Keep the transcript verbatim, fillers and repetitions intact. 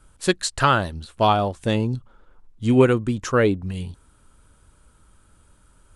Six times, vile thing, you would have betrayed me.